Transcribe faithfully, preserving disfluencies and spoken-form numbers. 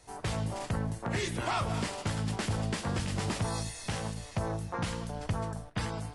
He's power.